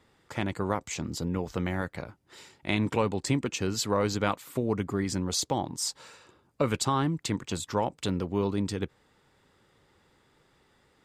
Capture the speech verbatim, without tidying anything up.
volcanic eruptions in North America, and global temperatures rose about four degrees in response. Over time, temperatures dropped and the world entered a